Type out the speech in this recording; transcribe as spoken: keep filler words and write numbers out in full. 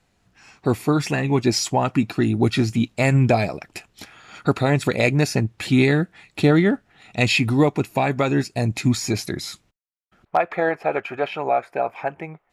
Her first language is Swampy Cree, which is the N dialect. Her parents were Agnes and Pierre Carrier, and she grew up with five brothers and two sisters. My parents had a traditional lifestyle of hunting,